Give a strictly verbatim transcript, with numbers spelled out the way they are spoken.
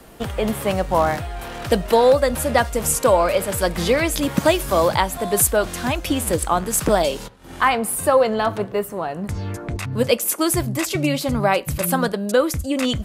in Singapore. The bold and seductive store is as luxuriously playful as the bespoke timepieces on display. I am so in love with this one. With exclusive distribution rights for some of the most unique